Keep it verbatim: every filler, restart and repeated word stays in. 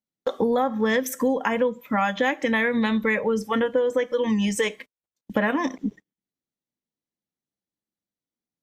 Love Live School Idol project, and I remember it was one of those like little music, but I don't